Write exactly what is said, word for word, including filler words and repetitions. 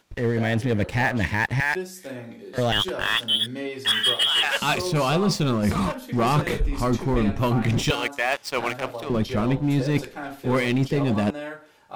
It reminds me of a Cat in the Hat hat. This thing is like, just an amazing process. I, so, so I listen to like rock, hardcore, and punk and shit like that. So when it comes to electronic music or anything of that